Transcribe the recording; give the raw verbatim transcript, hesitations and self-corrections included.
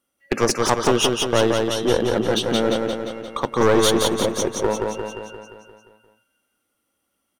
It was published by Peer International Corporation of Mexico.